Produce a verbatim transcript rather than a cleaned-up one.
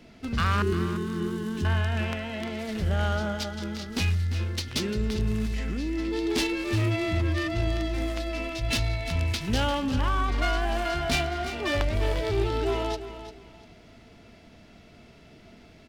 I love you true, no matter where you go.